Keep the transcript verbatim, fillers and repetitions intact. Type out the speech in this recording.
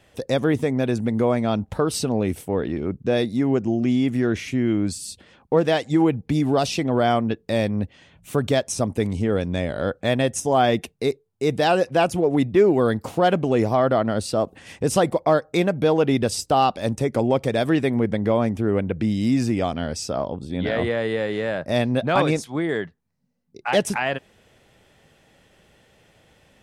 everything that has been going on personally for you, that you would leave your shoes or that you would be rushing around and forget something here and there. And it's like, it, it, that that's what we do. We're incredibly hard on ourselves. It's like our inability to stop and take a look at everything we've been going through and to be easy on ourselves, you know? Yeah, yeah, yeah, yeah. And no, I mean, it's weird. It's I, I had a-